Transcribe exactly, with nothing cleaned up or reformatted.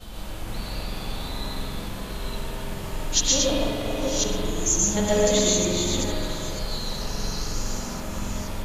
Что?